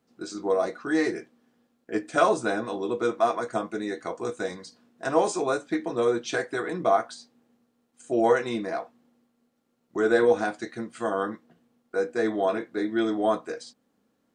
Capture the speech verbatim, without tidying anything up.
This is what I created. It tells them a little bit about my company, a couple of things, and also lets people know to check their inbox for an email where they will have to confirm that they want it, they really want this.